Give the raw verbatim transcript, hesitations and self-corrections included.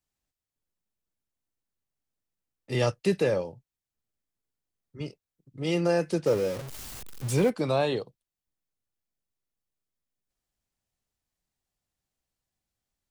え、やってたよ。み、みんなやってたで。ずるくないよ。